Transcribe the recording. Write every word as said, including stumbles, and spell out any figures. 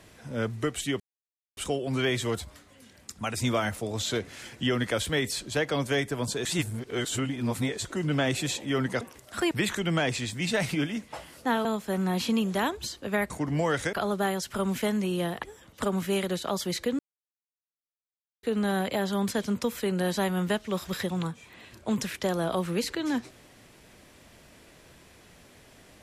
uh, Bubs die op school onderwezen wordt. Maar dat is niet waar volgens uh, Jonica Smeets. Zij kan het weten, want ze is uh, jullie nog niet wiskundemeisjes. Jonica, wiskundemeisjes, wie zijn jullie? Nou, Elf en uh, Janine Daams. We werken Goedemorgen. Allebei als promovendi. Uh, promoveren dus als wiskunde. We kunnen ja, zo ontzettend tof vinden, zijn we een weblog begonnen om te vertellen over wiskunde.